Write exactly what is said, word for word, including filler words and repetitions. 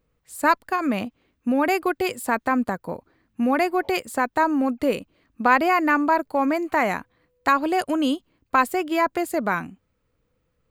ᱥᱟᱵ ᱠᱟᱜ ᱢᱮ ᱢᱚᱬᱮ ᱜᱚᱴᱮᱡ ᱥᱟᱛᱟᱢ ᱛᱟᱠᱚ, ᱢᱚᱬᱮ ᱜᱚᱴᱮᱡ ᱥᱟᱛᱟᱢ ᱢᱚᱫᱽᱫᱷᱮ ᱵᱟᱨᱭᱟ ᱱᱟᱢᱵᱟᱨ ᱠᱚᱢ ᱮᱱ ᱛᱟᱭᱟ, ᱛᱟᱦᱞᱮ ᱩᱱᱤ ᱯᱟᱥᱮ ᱜᱮᱭᱟᱯᱮ ᱥᱮ ᱵᱟᱝ ?